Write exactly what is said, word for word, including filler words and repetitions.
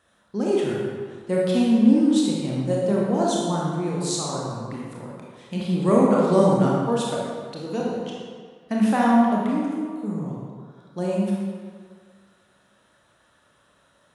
Later, there came news to him that there was one real sorrow in Beethorpe, and he rode alone on horseback to the village, and found a beautiful girl laying